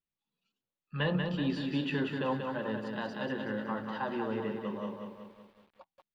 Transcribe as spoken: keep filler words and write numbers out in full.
Menke's feature film credits as editor are tabulated below.